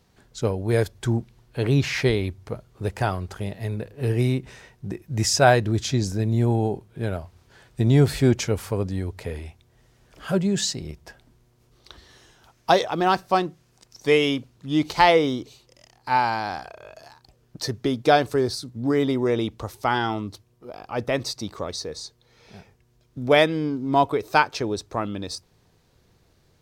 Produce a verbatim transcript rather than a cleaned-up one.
So we have to reshape the country and re decide which is the new, you know, the new future for the U K. How do you see it? I, I mean, I find the U K uh, to be going through this really, really profound identity crisis. Yeah. When Margaret Thatcher was Prime Minister,